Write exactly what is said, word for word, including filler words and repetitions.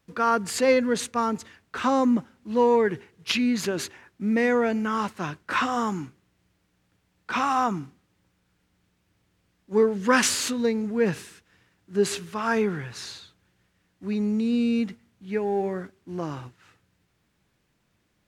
God say in response, "Come, Lord Jesus, Maranatha, come, come." We're wrestling with this virus. We need your love.